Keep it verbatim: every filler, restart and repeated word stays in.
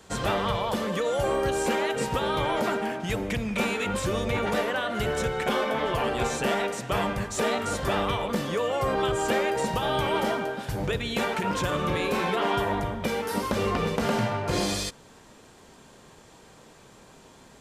You're a sex bomb. You can give it to me when I need to come along. You're sex bomb, sex bomb. You're my sex bomb. Baby, you can turn me on.